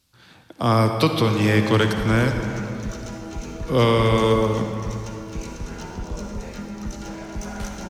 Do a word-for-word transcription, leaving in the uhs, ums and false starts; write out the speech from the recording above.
A toto nie je korektné. Uh...